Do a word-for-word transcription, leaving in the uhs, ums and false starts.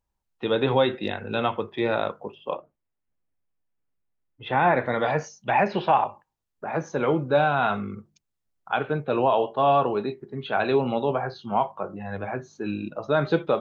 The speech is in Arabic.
تبقى دي هوايتي يعني، اللي انا اخد فيها كورسات. مش عارف، انا بحس بحسه صعب. بحس العود ده، عارف انت اللي هو اوتار وايديك بتمشي عليه، والموضوع بحسه معقد يعني. بحس ال... اصلا انا مسكته